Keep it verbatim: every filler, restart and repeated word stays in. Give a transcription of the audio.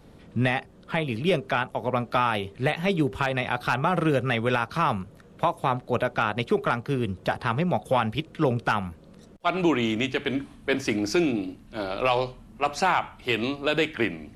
แนะให้หลีกเลี่ยงการออกกำลังกายและให้อยู่ภายในอาคารบ้านเรือนในเวลาค่ำเพราะความกดอากาศในช่วงกลางคืนจะทำให้หมอกควันพิษลงต่ำควันบุหรี่นี่จะเป็นเป็นสิ่งซึ่งเรารับทราบเห็นและได้กลิ่น